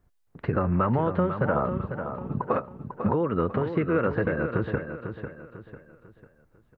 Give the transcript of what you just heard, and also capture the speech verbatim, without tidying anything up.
てか、魔物を倒したら、ゴールド落としていくような世代だとしよう。